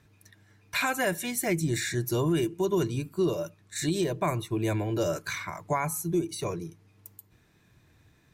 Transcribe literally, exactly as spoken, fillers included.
他在非赛季时则为波多黎各职业棒球联盟的卡瓜斯队效力。